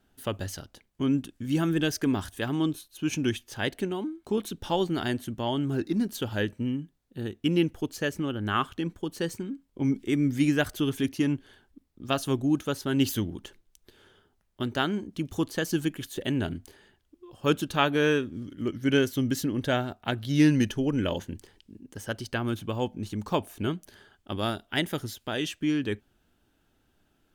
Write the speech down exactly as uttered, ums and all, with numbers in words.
verbessert. Und wie haben wir das gemacht? Wir haben uns zwischendurch Zeit genommen, kurze Pausen einzubauen, mal innezuhalten äh, in den Prozessen oder nach den Prozessen, um eben, wie gesagt, zu reflektieren, was war gut, was war nicht so gut. Und dann die Prozesse wirklich zu ändern. Heutzutage würde es so ein bisschen unter agilen Methoden laufen. Das hatte ich damals überhaupt nicht im Kopf, ne? Aber einfaches Beispiel, der